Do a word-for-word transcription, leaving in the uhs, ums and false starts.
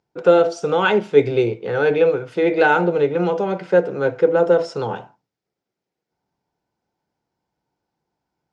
طرف صناعي في رجليه، يعني هو رجليه في رجل عنده من رجليه مقطوعة مركب فيها مركب لها طرف صناعي.